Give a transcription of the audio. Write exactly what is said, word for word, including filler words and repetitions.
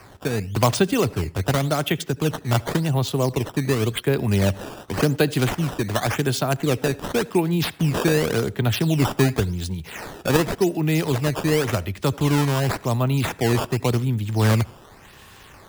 dvacetiletý Petr Randáček z Teplic nadšeně hlasoval pro vstup do Evropské unie. Ovšem teď ve svých šedesáti dvou letech se kloní spíše k našemu vystoupení z ní. Evropskou unii označuje za diktaturu, no a je zklamaný s polistopadovým vývojem.